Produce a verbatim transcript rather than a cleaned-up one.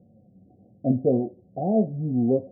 And so as you look